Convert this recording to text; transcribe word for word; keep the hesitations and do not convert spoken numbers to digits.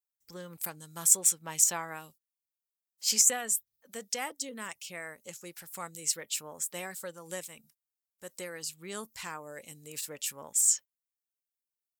bloomed from the muscles of my sorrow. She says, the dead do not care if we perform these rituals. They are for the living, but there is real power in these rituals.